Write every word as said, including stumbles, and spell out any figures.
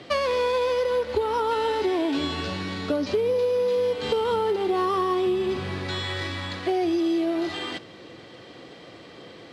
il cuore, così volerai e io